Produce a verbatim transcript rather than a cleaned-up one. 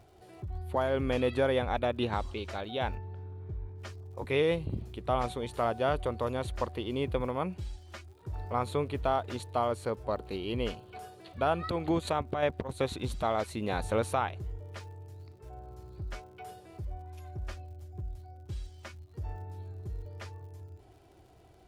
file manager yang ada di H P kalian. Oke, kita langsung install aja. Contohnya seperti ini teman-teman. Langsung kita install seperti ini dan tunggu sampai proses instalasinya selesai.